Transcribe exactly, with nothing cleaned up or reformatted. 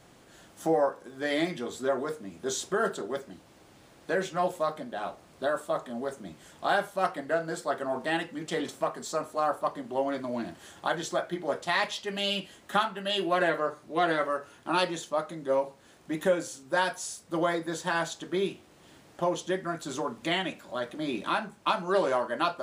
For the angels, they're with me. The spirits are with me. There's no fucking doubt. They're fucking with me. I have fucking done this like an organic mutated fucking sunflower fucking blowing in the wind. I just let people attach to me, come to me, whatever, whatever, and I just fucking go. Because that's the way this has to be. Post-ignorance is organic like me. I'm, I'm really organic, not the